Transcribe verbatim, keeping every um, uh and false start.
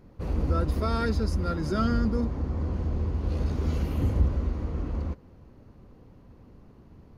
Mudar de faixa, sinalizando.